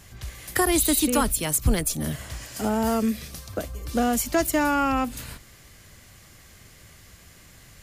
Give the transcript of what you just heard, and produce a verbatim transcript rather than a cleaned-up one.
Care este și... situația? Spuneți-ne. Uh, uh, situația